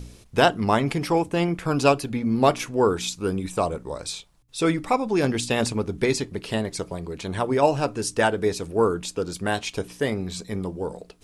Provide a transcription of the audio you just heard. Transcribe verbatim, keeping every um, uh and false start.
That mind control thing turns out to be much worse than you thought it was. So you probably understand some of the basic mechanics of language and how we all have this database of words that is matched to things in the world.